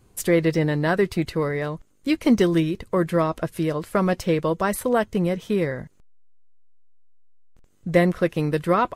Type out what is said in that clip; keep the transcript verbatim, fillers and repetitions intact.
Illustrated in another tutorial, you can delete or drop a field from a table by selecting it here. Then clicking the drop